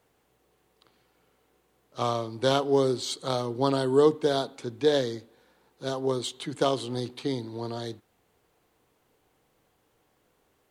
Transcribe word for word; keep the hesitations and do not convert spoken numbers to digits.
Um, that was, uh, when I wrote that today, that was two thousand eighteen when I